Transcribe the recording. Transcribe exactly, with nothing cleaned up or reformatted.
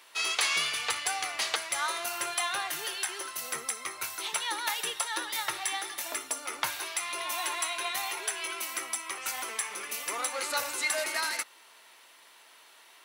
Orang besar Cina